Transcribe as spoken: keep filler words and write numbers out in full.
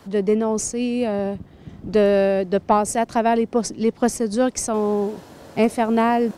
de dénoncer, euh, de, de passer à travers les, les procédures qui sont infernales.